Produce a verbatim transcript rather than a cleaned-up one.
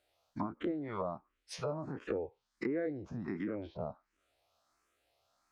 真剣佑は菅田将暉と エーアイ について議論した。